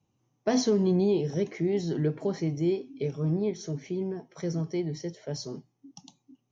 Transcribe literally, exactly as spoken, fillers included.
Pasolini récuse le procédé et renie son film présenté de cette façon.